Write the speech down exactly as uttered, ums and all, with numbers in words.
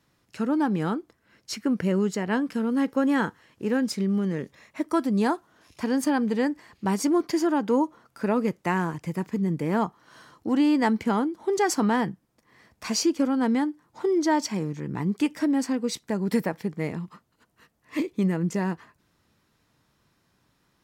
결혼하면 지금 배우자랑 결혼할 거냐? 이런 질문을 했거든요. 다른 사람들은 마지못해서라도 그러겠다 대답했는데요. 우리 남편 혼자서만 다시 결혼하면 혼자 자유를 만끽하며 살고 싶다고 대답했네요. 이 남자